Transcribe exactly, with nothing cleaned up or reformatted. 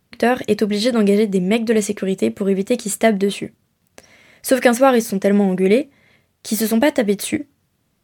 Hector est obligé d'engager des mecs de la sécurité pour éviter qu'ils se tapent dessus. Sauf qu'un soir, ils se sont tellement engueulés qu'ils se sont pas tapés dessus,